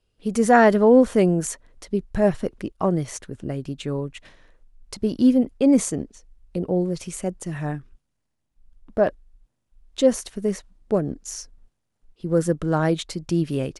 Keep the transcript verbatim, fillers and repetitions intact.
He desired of all things to be perfectly honest with Lady George, to be even innocent in all that he said to her. But just for this once, he was obliged to deviate